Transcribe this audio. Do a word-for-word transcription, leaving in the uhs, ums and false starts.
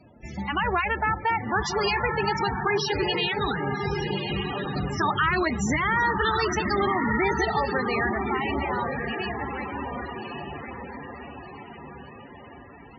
Am I right about that? Virtually everything is with free shipping and handling. So I would definitely take a little visit over there to find out.